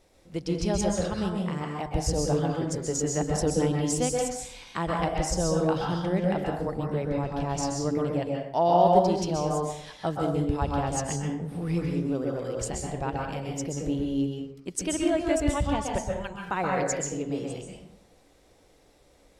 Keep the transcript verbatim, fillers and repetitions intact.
The details are coming at episode one hundred. So this is episode ninety-six. At episode one hundred of the Courtney Gray podcast, you are going to get all the details of the new podcast. I'm really, really, really excited about it, and it's going to be it's going to be like this podcast, but on fire. It's going to be amazing.